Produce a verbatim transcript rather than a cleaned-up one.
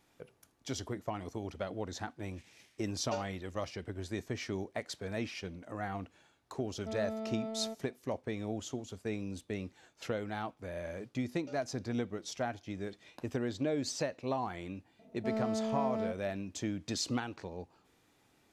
Just a quick final thought about what is happening inside of Russia, because the official explanation around cause of death keeps flip-flopping, all sorts of things being thrown out there. Do you think that's a deliberate strategy, that if there is no set line, it becomes harder then to dismantle